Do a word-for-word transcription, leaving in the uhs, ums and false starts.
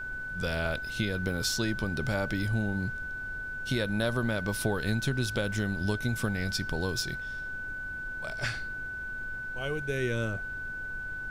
that he had been asleep when DePappy, whom he had never met before, entered his bedroom looking for Nancy Pelosi. Why would they, uh...